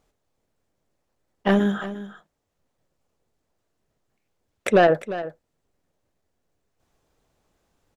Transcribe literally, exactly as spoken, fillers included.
Ah, claro, claro.